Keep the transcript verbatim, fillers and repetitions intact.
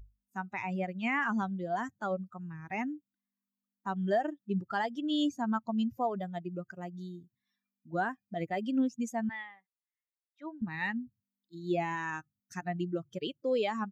Sampai akhirnya alhamdulillah tahun kemarin Tumblr dibuka lagi nih sama Kominfo, udah gak diblokir lagi. Gue balik lagi nulis di sana. Cuman ya karena diblokir itu ya